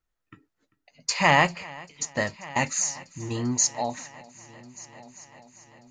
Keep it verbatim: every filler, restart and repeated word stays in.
Attack is the X means of